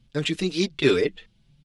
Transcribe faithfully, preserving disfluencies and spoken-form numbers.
Don't you think he'd do it?